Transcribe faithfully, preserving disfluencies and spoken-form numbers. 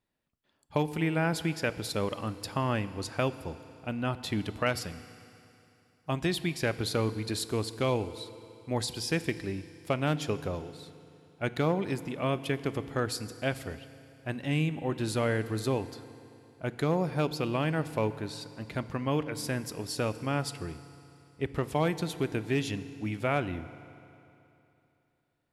Hopefully last week's episode on time was helpful and not too depressing. On this week's episode we discuss goals, more specifically financial goals. A goal is the object of a person's effort, an aim or desired result. A goal helps align our focus and can promote a sense of self-mastery. It provides us with a vision we value.